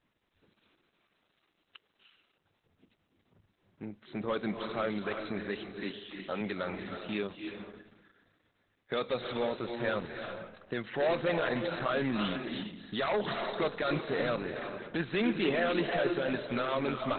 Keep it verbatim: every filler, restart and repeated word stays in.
Und sind heute im Psalm sechsundsechzig angelangt. Hier hört das Wort des Herrn. Dem Vorsänger ein Psalmlied. Jauchzt Gott ganze Erde. Besingt die Herrlichkeit seines Namens.